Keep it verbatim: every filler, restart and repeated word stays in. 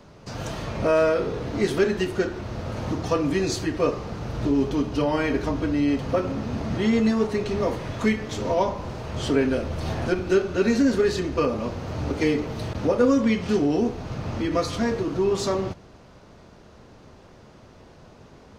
Uh, it's very difficult to convince people to, to join the company, but we never thinking of quit or surrender. The, the, the reason is very simple. No? Okay, whatever we do, we must try to do some